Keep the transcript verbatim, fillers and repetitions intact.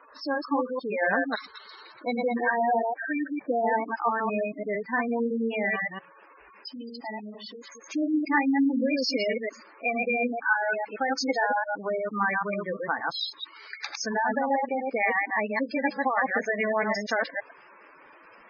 circle here, and then I will print them on the tiny uh, teeny tiny widget, and then I punch it up with my window punch. So now that I get that, I have to get a part because I don't want to start